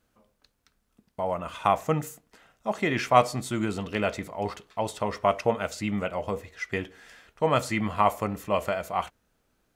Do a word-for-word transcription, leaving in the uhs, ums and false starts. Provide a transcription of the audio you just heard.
Bauer nach H fünf. Auch hier die schwarzen Züge sind relativ austauschbar. Turm F sieben wird auch häufig gespielt. Turm F sieben, H fünf, Läufer F acht.